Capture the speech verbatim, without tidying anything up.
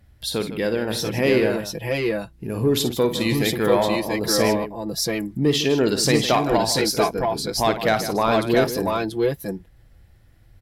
episode together, and I said, hey, uh, I said, hey, uh, you know, who are some folks that you think are all on the same on the same mission or the same thought process that the podcast aligns with, and